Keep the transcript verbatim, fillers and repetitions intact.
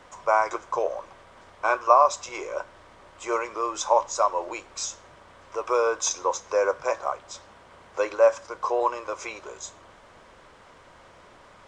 bag of corn. And last year, during those hot summer weeks, the birds lost their appetite. They left the corn in the feeders.